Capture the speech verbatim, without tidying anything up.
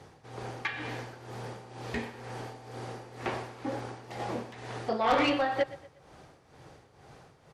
The longer you let this